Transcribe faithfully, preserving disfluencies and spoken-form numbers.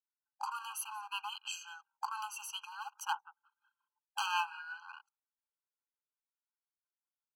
Connaissez mon bébé, je connaissais ses lunettes. Euh,